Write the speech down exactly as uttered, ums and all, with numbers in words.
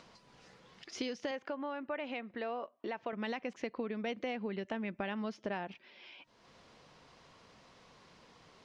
Sí, ¿ustedes cómo ven, por ejemplo, la forma en la que se cubre un veinte de julio también para mostrar